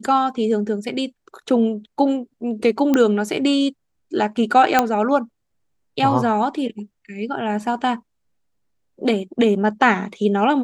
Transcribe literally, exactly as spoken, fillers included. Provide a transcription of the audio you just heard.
co thì thường thường sẽ đi trùng cung, cái cung đường nó sẽ đi là kỳ co eo gió luôn. Eo Ờ, gió thì là cái gọi là sao ta, để để mà tả thì nó là